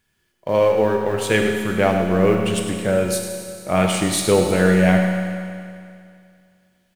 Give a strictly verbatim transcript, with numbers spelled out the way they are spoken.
uh, or, or save it for down the road, just because uh, she's still very active.